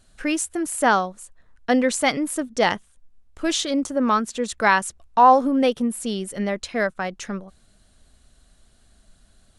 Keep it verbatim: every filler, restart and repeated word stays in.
Priests themselves, under sentence of death, push into the monster's grasp all whom they can seize, and their terrified tremble.